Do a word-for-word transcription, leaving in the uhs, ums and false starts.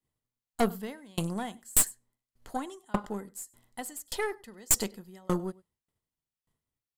of varying lengths, pointing upwards, as is characteristic of yellow wood.